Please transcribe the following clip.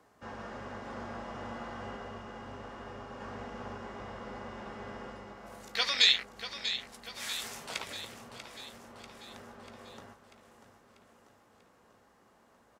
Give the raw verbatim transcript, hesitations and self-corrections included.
Cover me! Cover me! Cover me! Cover me!